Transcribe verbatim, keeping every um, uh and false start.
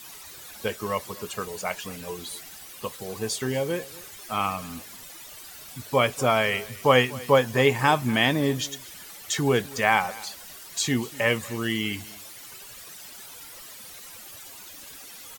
that grew up with the Turtles actually knows the full history of it. Um, but I, but but they have managed to adapt to every